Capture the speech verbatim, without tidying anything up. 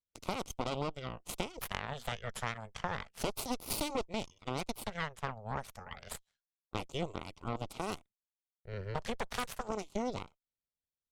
That's what I really don't stand for, is that you're trying to encourage. It's like the same with me. I mean, I can sit here and tell war stories, like you might, all the time. Mm-hmm. But people constantly want to hear that.